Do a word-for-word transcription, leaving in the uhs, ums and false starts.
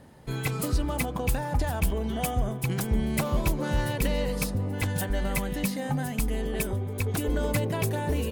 Oh my days, I never want to share my girl. You know make I carry.